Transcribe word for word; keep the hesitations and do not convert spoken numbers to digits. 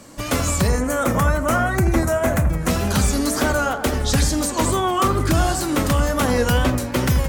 Seni oylaydı. Kasınız kara, yaşınız uzun, gözüm doymaydı.